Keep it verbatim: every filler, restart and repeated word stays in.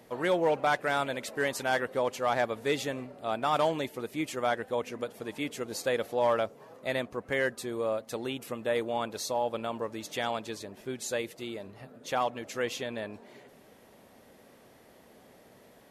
A real-world background and experience in agriculture. I have a vision uh, not only for the future of agriculture, but for the future of the state of Florida, and am prepared to uh, to lead from day one to solve a number of these challenges in food safety and child nutrition and